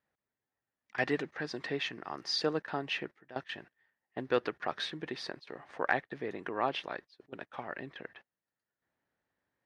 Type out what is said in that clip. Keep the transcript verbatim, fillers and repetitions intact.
I did a presentation on silicon chip production and built a proximity sensor for activating garage lights when a car entered.